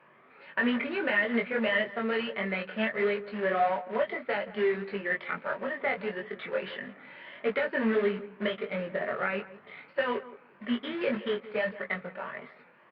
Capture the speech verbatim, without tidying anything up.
I mean, can you imagine if you're mad at somebody and they can't relate to you at all? What does that do to your temper? What does that do to the situation? It doesn't really make it any better, right? So the E in hate stands for empathize.